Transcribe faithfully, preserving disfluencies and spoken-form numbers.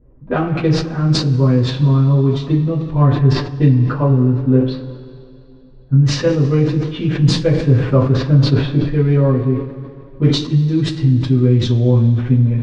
Damocles answered by a smile which did not part his thin, colourless lips, and the celebrated Chief Inspector felt a sense of superiority which induced him to raise a warning finger.